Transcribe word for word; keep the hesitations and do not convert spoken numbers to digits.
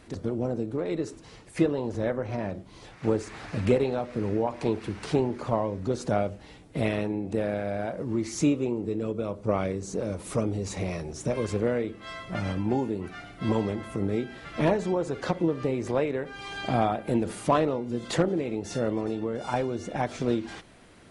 But one of the greatest feelings I ever had was uh, getting up and walking to King Carl Gustav and uh, receiving the Nobel Prize uh, from his hands. That was a very uh, moving moment for me, as was a couple of days later uh, in the final, the terminating ceremony, where I was actually